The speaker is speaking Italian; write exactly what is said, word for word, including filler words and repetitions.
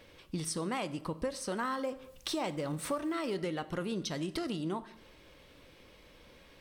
Il suo medico personale chiede a un fornaio della provincia di Torino